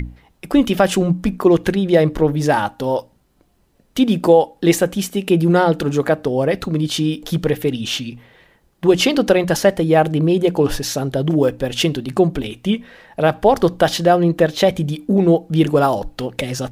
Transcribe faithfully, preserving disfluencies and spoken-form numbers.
E quindi ti faccio un piccolo trivia improvvisato. Ti dico le statistiche di un altro giocatore, tu mi dici chi preferisci. duecentotrentasette yard di media col sessantadue per cento di completi, rapporto touchdown intercetti di uno virgola otto, che è